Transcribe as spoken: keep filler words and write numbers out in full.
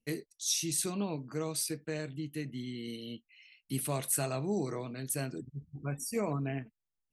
eh, ci sono grosse perdite di, di forza lavoro, nel senso di occupazione.